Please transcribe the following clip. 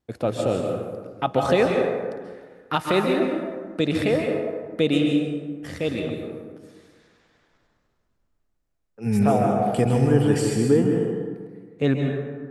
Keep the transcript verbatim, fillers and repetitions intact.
Respecto al Sol. Apogeo, afelio, perigeo, perigelio. No. ¿Qué nombre recibe? El